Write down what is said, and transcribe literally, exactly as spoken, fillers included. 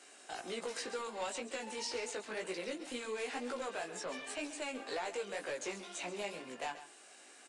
미국 수도 워싱턴 디씨에서 보내드리는 비오에이 한국어 방송 생생 라디오 매거진 장량입니다.